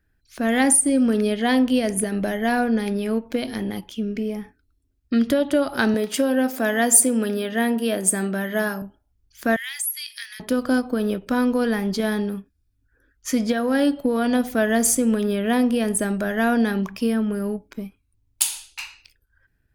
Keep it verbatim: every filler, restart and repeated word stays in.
Farasi mwenye rangi ya zambarau na nyeupe anakimbia. Mtoto amechora farasi mwenye rangi ya zambarau. Farasi anatoka kwenye pango la njano. Sijawahi kuona farasi mwenye rangi ya zambarau na mkia mweupe.